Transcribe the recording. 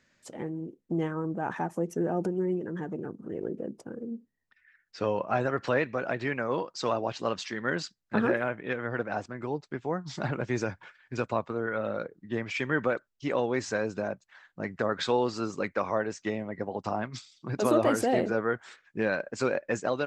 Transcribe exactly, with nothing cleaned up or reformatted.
and now I'm about halfway through Elden Ring, and I'm having a really good time. So I never played, but I do know. So I watch a lot of streamers. Uh-huh. Have you ever heard of Asmongold before? I don't know if he's a he's a popular uh, game streamer, but he always says that like Dark Souls is like the hardest game like of all time. It's That's one of the hardest say. games ever. Yeah. So is Elden